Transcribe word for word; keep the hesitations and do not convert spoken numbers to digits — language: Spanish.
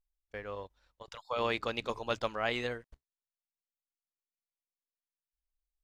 pero otros juegos icónicos como el Tomb Raider.